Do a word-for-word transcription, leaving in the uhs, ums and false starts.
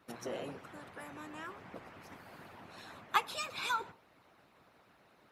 Does it include Grandma now? I can't help